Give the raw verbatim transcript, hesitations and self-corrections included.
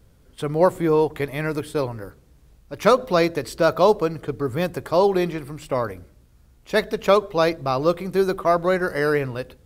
so more fuel can enter the cylinder. A choke plate that's stuck open could prevent the cold engine from starting. Check the choke plate by looking through the carburetor air inlet